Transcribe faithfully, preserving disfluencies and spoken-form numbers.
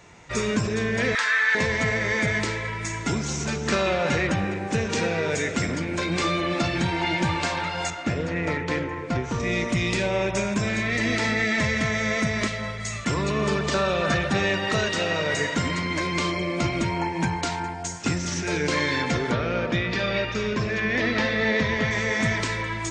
तुझे उसका है इंतजार क्यों, ऐ दिल किसी की याद में होता है बेकरार क्यों, जिसने बुला दिया तुझे।